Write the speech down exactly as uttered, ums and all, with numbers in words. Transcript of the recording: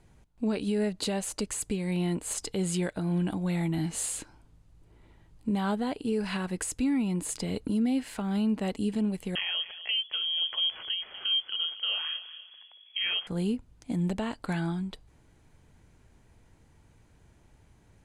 What you have just experienced is your own awareness. Now that you have experienced it, you may find that even with your in the background,